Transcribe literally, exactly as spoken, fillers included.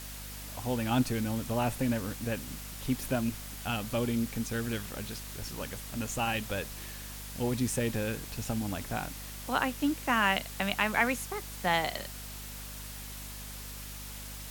holding on to, and the, only, the last thing that re that keeps them uh, voting conservative, I just this is like a, an aside, but what would you say to, to someone like that? Well, I think that, I mean, I, I respect that